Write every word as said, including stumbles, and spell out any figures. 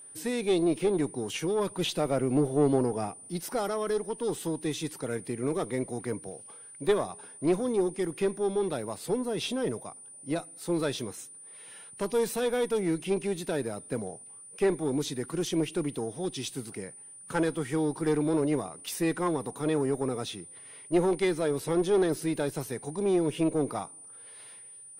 制限に権力を掌握したがる無法者がいつか現れることを想定し作られているのが現行憲法。では、日本における憲法問題は存在しないのか。いや、存在します。たとえ災害という緊急事態であっても、憲法無視で苦しむ人々を放置し続け、金と票をくれる者には規制緩和と金を横流し、日本経済をさんじゅうねん衰退させ、国民を貧困化、